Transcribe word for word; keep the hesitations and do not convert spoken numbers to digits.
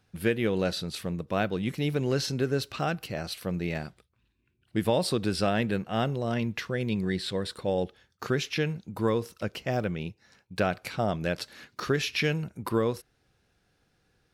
video lessons from the Bible. You can even listen to this podcast from the app. We've also designed an online training resource called Christian Growth Academy dot com. That's Christian Growth